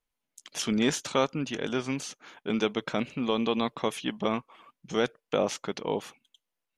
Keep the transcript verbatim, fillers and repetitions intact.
Zunächst traten die Allisons in der bekannten Londoner Coffee-Bar "Bread Basket" auf.